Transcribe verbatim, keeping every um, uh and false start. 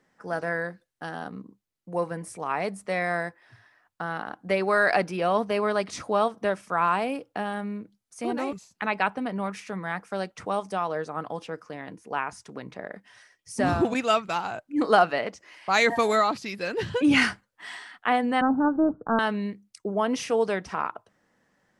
leather um, woven slides. They're uh, they were a deal. They were like twelve. They're Frye um, sandals, oh, nice. And I got them at Nordstrom Rack for like twelve dollars on ultra clearance last winter. So we love that. Love it. Buy your footwear off season. Yeah. And then I have this um, one shoulder top.